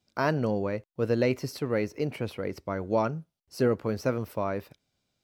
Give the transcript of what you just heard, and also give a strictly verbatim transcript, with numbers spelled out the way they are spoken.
and Norway were the latest to raise interest rates by one, zero point seven five,